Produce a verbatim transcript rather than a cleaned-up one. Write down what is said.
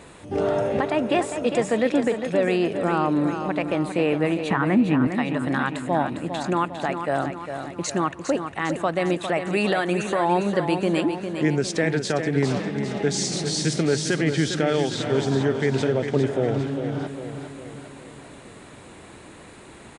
But I guess it is a little bit very, um, what I can say, very challenging kind of an art form. It's not like, a, it's not quick. And for them, it's like relearning from the beginning. In the standard South Indian this system, there's seventy-two scales, whereas in the European, there's only about twenty-four.